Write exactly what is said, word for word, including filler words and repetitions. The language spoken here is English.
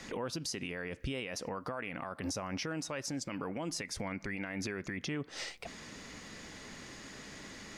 or a subsidiary of P A S or Guardian. Arkansas Insurance License number one six one three nine zero three two.